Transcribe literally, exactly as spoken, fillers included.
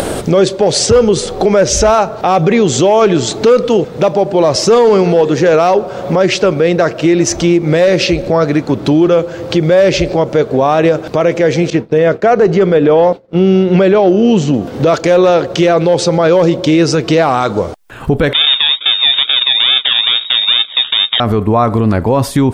nós possamos começar a abrir os olhos, tanto da população em um modo geral, mas também daqueles que mexem com a agricultura, que mexem com a pecuária, para que a gente tenha cada dia melhor, um melhor uso daquela que é a nossa maior riqueza, que é a água. O P E C do agronegócio